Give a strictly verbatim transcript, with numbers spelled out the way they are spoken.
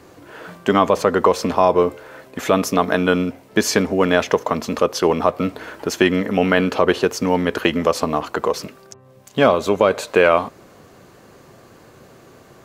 Düngerwasser gegossen habe, die Pflanzen am Ende ein bisschen hohe Nährstoffkonzentrationen hatten. Deswegen im Moment habe ich jetzt nur mit Regenwasser nachgegossen. Ja, soweit der